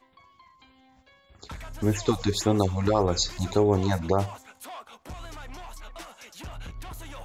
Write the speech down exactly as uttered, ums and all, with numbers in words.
Ну что, ты все нагулялась? Никого нет, да?